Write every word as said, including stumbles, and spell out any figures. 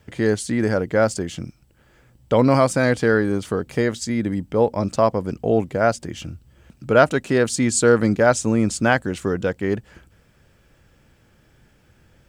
K F C, they had a gas station. Don't know how sanitary it is for a K F C to be built on top of an old gas station. But after K F C serving gasoline snackers for a decade,